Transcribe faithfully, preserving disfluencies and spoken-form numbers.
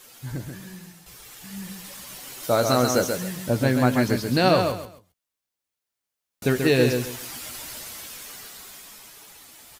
So that's not what it says. That's maybe my translation. No. There is